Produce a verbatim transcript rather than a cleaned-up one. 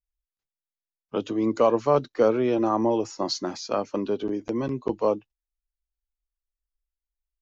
Rydw i'n gorfod gyrru yn aml wythnos nesaf, ond dydw i ddim yn gwybod...